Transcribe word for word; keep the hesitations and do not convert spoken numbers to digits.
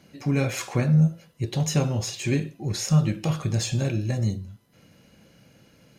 Pulafquen est entièrement situé au sein du parc national Lanín.